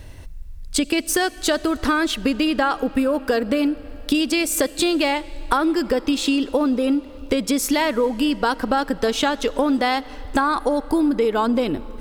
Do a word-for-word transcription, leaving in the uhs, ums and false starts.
चिकित्सक चतुर्थांश बिधि दा उपयोग करदे न की जे सच्चें गै अंग गतिशील होंदे न ते जिसलै रोगी बक्ख बक्ख दशा च होंदा ऐ तां ओह् घुमदे रौंह्दे न।